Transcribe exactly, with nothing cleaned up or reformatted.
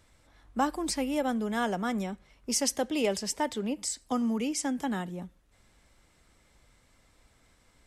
Va aconseguir abandonar Alemanya i s'establí als Estats Units, on morí centenària.